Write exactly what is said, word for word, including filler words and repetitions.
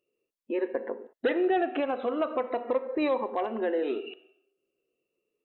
இருக்கட்டும். பெண்களுக்கு என சொல்லப்பட்ட பிரத்யோக பலன்களில்